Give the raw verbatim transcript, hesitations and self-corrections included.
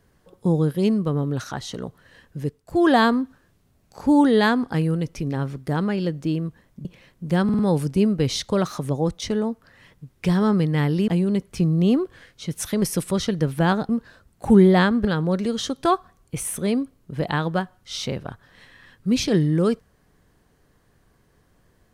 עוררין בממלכה שלו. וכולם, כולם היו נתיניו, גם הילדים, גם העובדים באשכול החברות שלו, גם המנהלים היו נתינים שצריכים בסופו של דבר, כולם לעמוד לרשותו עשרים וארבע שבע. מי שלא